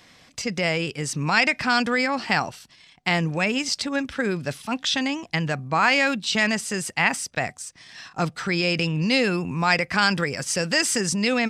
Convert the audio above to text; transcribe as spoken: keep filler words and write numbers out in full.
Today is mitochondrial health and ways to improve the functioning and the biogenesis aspects of creating new mitochondria. So this is new information.